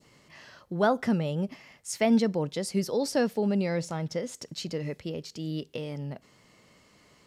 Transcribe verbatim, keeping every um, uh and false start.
welcoming Svenja Borges, who's also a former neuroscientist. She did her PhD in